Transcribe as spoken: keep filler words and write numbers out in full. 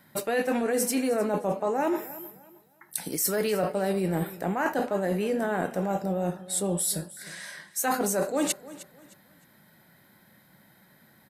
Поэтому разделила напополам и сварила половина томата, половина томатного соуса. Сахар закончился.